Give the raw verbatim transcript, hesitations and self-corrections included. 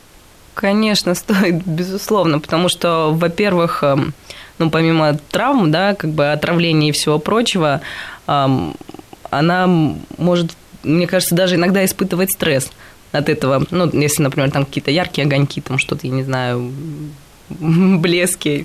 Конечно, стоит, безусловно, потому что, во-первых, ну, помимо травм, да, как бы отравления и всего прочего, она может, мне кажется, даже иногда испытывать стресс от этого. Ну, если, например, там какие-то яркие огоньки, там что-то, я не знаю, блески,